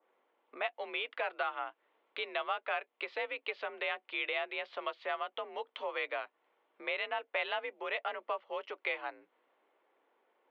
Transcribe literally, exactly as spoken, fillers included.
ਮੈਂ ਉਮੀਦ ਕਰਦਾ ਹਾਂ ਕਿ ਨਵਾਂ ਘਰ ਕਿਸੇ ਵੀ ਕਿਸਮ ਦੀਆਂ ਕੀੜਿਆਂ ਦੀਆਂ ਸਮੱਸਿਆਵਾਂ ਤੋਂ ਮੁਕਤ ਹੋਵੇਗਾ। ਮੇਰੇ ਨਾਲ ਪਹਿਲਾਂ ਵੀ ਬੁਰੇ ਅਨੁਭਵ ਹੋ ਚੁੱਕੇ ਹਨ।